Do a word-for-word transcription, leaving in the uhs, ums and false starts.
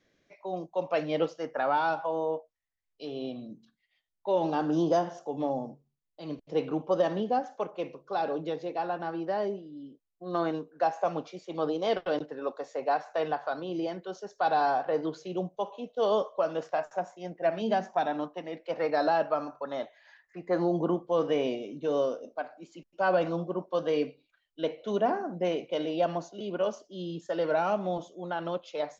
con compañeros de trabajo, eh, con amigas, como entre grupo de amigas, porque claro, ya llega la Navidad y uno en, gasta muchísimo dinero entre lo que se gasta en la familia, entonces para reducir un poquito cuando estás así entre amigas, para no tener que regalar, vamos a poner, si tengo un grupo de, yo participaba en un grupo de lectura, de que leíamos libros y celebrábamos una noche así